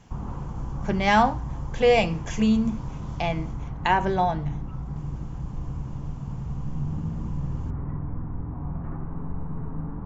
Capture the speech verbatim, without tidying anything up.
Cornell, Clear and Clean, and Avalon.